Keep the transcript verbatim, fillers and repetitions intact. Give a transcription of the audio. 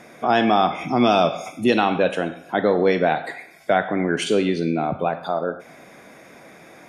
I'm a, I'm a Vietnam veteran. I go way back, back when we were still using uh, black powder.